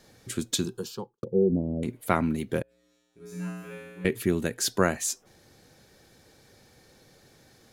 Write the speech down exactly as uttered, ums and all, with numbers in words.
which was to a shock to all my family, but it was an advert for Wakefield Express.